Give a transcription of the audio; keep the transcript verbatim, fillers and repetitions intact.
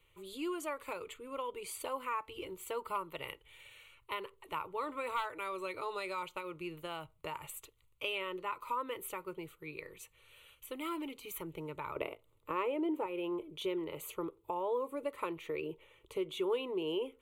you as our coach, we would all be so happy and so confident. And that warmed my heart, and I was like, oh my gosh, that would be the best. And that comment stuck with me for years. So now I'm going to do something about it. I am inviting gymnasts from all over the country to join me